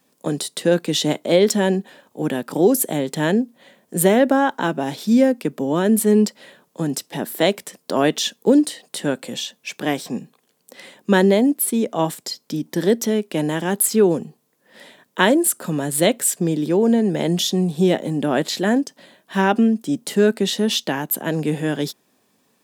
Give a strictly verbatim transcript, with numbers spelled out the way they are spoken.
und türkische Eltern oder Großeltern, selber aber hier geboren sind und perfekt Deutsch und Türkisch sprechen. Man nennt sie oft die dritte Generation. eins Komma sechs Millionen Menschen hier in Deutschland haben die türkische Staatsangehörigkeit.